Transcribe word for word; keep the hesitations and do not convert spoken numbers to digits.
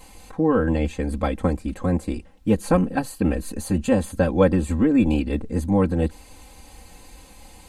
poorer nations by twenty twenty. Yet some estimates suggest that what is really needed is more than a